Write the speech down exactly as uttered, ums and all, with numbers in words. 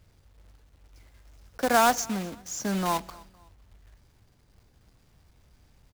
красный сынок